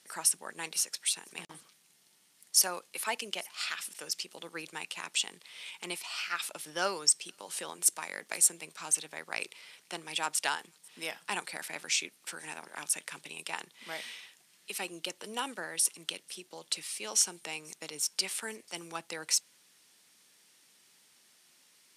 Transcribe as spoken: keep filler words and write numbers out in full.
across the board, ninety-six percent male. So if I can get half of those people to read my caption, and if half of those people feel inspired by something positive I write, then my job's done. Yeah. I don't care if I ever shoot for another outside company again. Right. If I can get the numbers and get people to feel something that is different than what they're experiencing,